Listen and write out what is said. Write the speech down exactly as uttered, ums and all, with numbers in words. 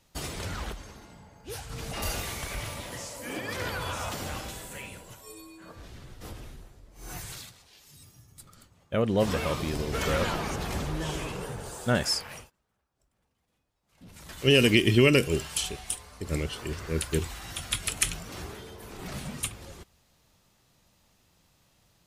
I would love to help you, little bro. Nice. Oh yeah, like if you want to, oh shit, I can actually, that's good.